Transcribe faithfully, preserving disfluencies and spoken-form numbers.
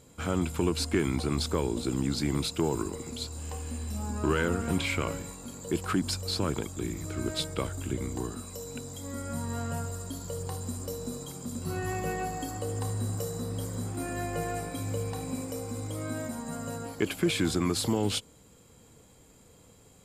A handful of skins and skulls in museum storerooms. Rare and shy, it creeps silently through its darkling world. It fishes in the small